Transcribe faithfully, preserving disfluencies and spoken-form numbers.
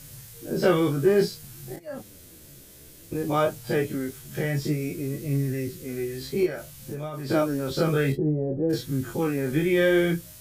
Let's have a look at this. Yeah. It might take your fancy in, in these images here. There might be something of somebody sitting at a desk recording a video.